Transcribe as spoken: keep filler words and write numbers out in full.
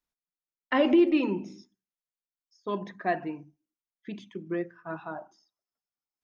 "I didn't," sobbed Cathy, fit to break her heart.